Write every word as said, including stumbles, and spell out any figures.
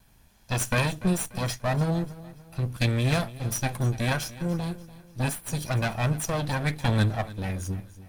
Das Verhältnis der Spannung von Primär- und Sekundärspule lässt sich an der Anzahl der Wicklungen ablesen.